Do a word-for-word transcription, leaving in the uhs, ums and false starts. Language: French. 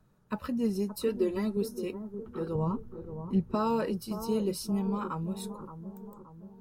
Après des études de linguistique, de droit, il part étudier le cinéma à Moscou.